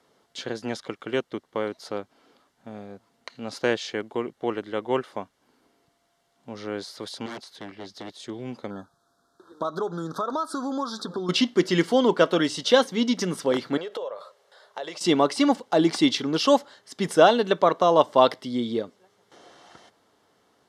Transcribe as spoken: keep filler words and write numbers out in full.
через несколько лет тут появится э, настоящее поле для гольфа, уже с восемнадцатью или с девятью лунками. Подробную информацию вы можете получить по телефону, который сейчас видите на своих мониторах. Алексей Максимов, Алексей Чернышов, специально для портала Факт точка е е.